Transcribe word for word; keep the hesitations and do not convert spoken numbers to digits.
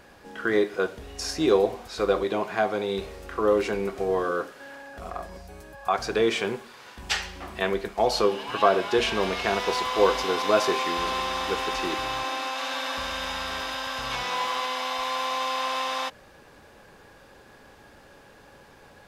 create a seal so that we don't have any corrosion or um, oxidation, and we can also provide additional mechanical support so there's less issues with the teeth.